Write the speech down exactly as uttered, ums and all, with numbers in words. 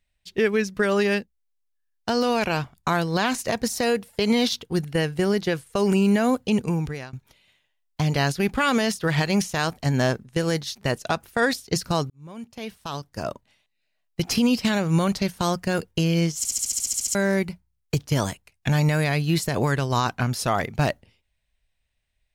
It was brilliant. Allora, our last episode finished with the village of Foligno in Umbria. And as we promised, we're heading south, and the village that's up first is called Montefalco. The teeny town of Montefalco is word idyllic. And I know I use that word a lot. I'm sorry, but